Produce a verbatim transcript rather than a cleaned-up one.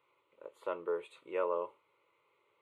that sunburst yellow.